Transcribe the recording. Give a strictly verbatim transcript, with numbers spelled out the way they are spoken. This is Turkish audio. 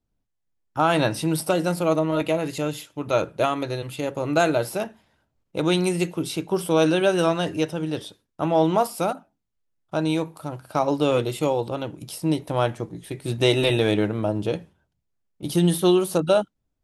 Aynen. Şimdi stajdan sonra adamlara gel hadi çalış burada devam edelim şey yapalım derlerse ya bu İngilizce kur- şey, kurs olayları biraz yalana yatabilir. Ama olmazsa hani yok kanka kaldı öyle şey oldu. Hani ikisinin de ihtimali çok yüksek. yüzde elli elli veriyorum bence. İkincisi olursa da